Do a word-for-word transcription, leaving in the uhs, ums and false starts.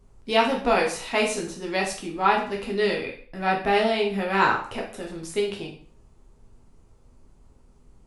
The other boats hastened to the rescue right at the canoe, and by bailing her out kept her from sinking.